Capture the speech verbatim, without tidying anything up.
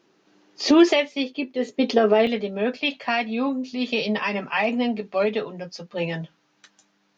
Zusätzlich gibt es mittlerweile die Möglichkeit, Jugendliche in einem eigenen Gebäude unterzubringen.